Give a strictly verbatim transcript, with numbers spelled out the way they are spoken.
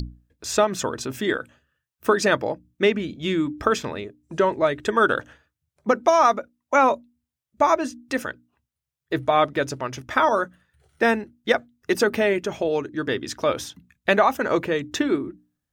some sorts of fear. For example, maybe you, personally, don't like to murder. But Bob, well, Bob is different. If Bob gets a bunch of power, then, yep, it's okay to hold your babies close. And often okay, too,